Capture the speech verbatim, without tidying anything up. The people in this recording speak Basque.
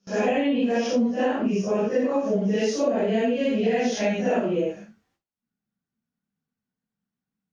Euskararen ikaskuntza bizkortzeko funtsezko baliabide dira eskaintza horiek.